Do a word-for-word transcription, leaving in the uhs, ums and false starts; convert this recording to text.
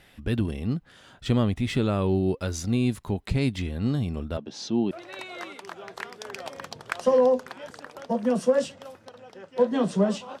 בדואין. השם האמיתי שלה הוא אזניב קוקייג'יאן, היא נולדה בסוריה. Solo, podniosłeś? Podniosłeś?